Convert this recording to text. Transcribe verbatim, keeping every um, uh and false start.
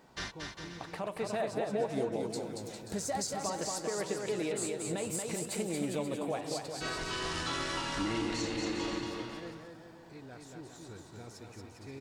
Cut off his head. What more do you want? Possessed by the spirit of Ilias, Mace continues on the quest. Mace est la source d'insécurité